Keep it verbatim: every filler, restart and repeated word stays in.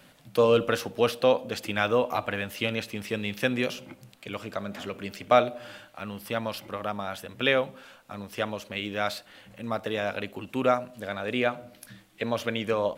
todo el presupuesto destinado a prevención y extinción de incendios, que lógicamente es lo principal. Anunciamos programas de empleo, anunciamos medidas en materia de agricultura, de ganadería. Hemos venido